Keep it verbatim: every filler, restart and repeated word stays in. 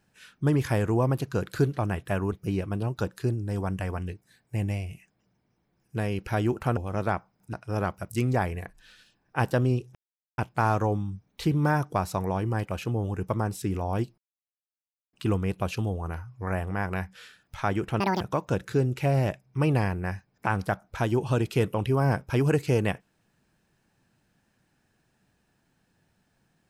ไม่มีใครรู้ว่ามันจะเกิดขึ้นตอนไหนแต่รู้ปีมันต้องเกิดขึ้นในวันใดวันหนึ่งแน่ๆในพายุทอร์นาโดระดับระดับแบบยิ่งใหญ่เนี่ยอาจจะมีอัตราลมที่มากกว่าสองร้อยไมล์ต่อชั่วโมงหรือประมาณสี่ร้อยกิโลเมตรต่อชั่วโมงนะแรงมากนะพายุทอร์นาโดก็เกิดขึ้นแค่ไม่นานนะต่างจากพายุเฮอริเคนตรงที่ว่าพายุเฮอริเคนเนี่ย